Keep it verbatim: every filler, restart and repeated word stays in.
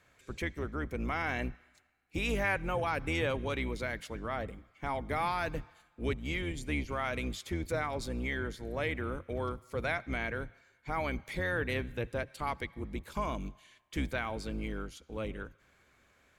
particular group in mind, he had no idea what he was actually writing, how God would use these writings two thousand years later, or for that matter, how imperative that that topic would become two thousand years later.